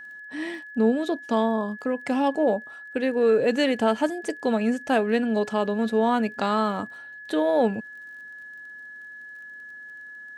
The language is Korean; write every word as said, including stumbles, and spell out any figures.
너무 좋다. 그렇게 하고, 그리고 애들이 다 사진 찍고 막 인스타에 올리는 거 다 너무 좋아하니까, 좀,